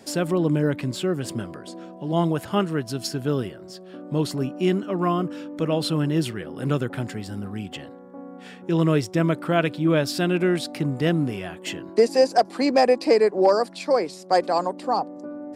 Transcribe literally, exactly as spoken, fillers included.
Several American service members, along with hundreds of civilians, mostly in Iran, but also in Israel and other countries in the region. Illinois' Democratic U S senators condemn the action. This is a premeditated war of choice by Donald Trump.